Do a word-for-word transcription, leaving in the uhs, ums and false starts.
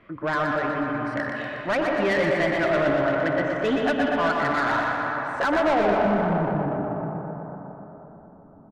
Groundbreaking research, right here in Central Illinois with the state-of-the-art M R I. Some of the